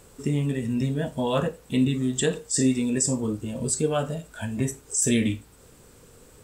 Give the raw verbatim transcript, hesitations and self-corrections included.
English Hindi में और individual series English में बोलती हैं। उसके बाद है खंडित श्रेणी।